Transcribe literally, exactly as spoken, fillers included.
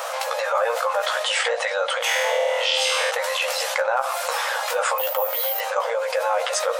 ou des variantes comme la trutiflette avec la trutiflette avec des unités de canard, de la fondue de brebis, des burgers de canard avec escalope.